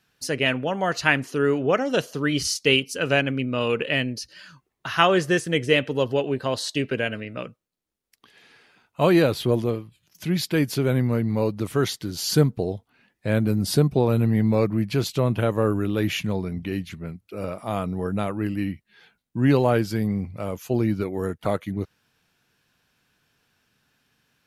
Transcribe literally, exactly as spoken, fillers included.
So again, one more time through, what are the three states of enemy mode, and how is this an example of what we call stupid enemy mode? Oh, yes. Well, the three states of enemy mode, the first is simple. And in simple enemy mode, we just don't have our relational engagement uh, on. We're not really realizing uh, fully that we're talking with